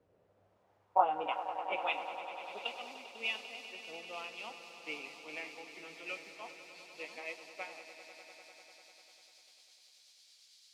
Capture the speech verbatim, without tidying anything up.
Bueno, mira, te cuento. Nosotros somos estudiantes de segundo año de la Escuela de Coaching Ontológico de acá de España.